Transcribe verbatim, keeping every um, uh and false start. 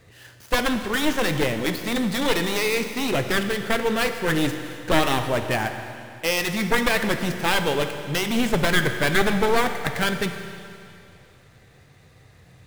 Seven threes in a game. We've seen him do it in the A A C. Like, there's been incredible nights where he's gone off like that. And if you bring back a Matisse Thybulle, like, maybe he's a better defender than Bullock. I kind of think